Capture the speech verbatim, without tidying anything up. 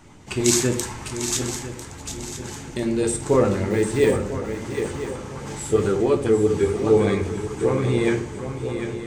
located in this corner right here. So the water would be flowing from here